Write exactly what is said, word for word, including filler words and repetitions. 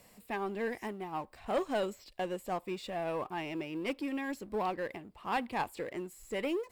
founder and now co-host of The Selfie Show. I am a N I C U nurse, blogger, and podcaster, and sitting